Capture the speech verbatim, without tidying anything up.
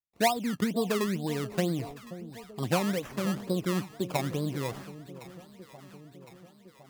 Why do people believe weird things? And when does sense thinking become dangerous?